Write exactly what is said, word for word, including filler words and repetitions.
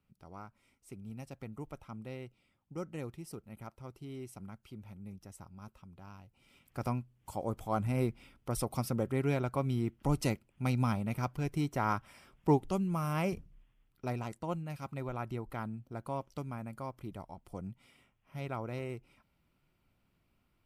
แต่ว่าสิ่งนี้น่าจะเป็นรูปธรรมได้รวดเร็วที่สุดนะครับเท่าที่สำนักพิมพ์แห่งหนึ่งจะสามารถทำได้ก็ต้องขออวยพรให้ประสบความสำเร็จเรื่อยๆแล้วก็มีโปรเจกต์ใหม่ๆนะครับเพื่อที่จะปลูกต้นไม้หลายๆต้นนะครับในเวลาเดียวกันแล้วก็ต้นไม้นั้นก็ผลิดอกออกผลให้เราได้